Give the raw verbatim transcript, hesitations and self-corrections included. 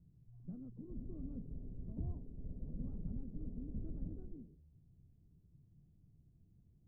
だが殺すのはなし。そう、俺は話を信じただけだぜ。